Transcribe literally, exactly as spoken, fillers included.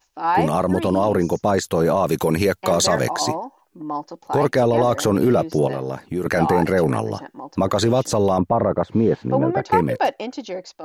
Kun armoton aurinko paistoi aavikon hiekkaa saveksi. Korkealla laakson yläpuolella, jyrkänteen reunalla, makasi vatsallaan parrakas mies nimeltä Kemet.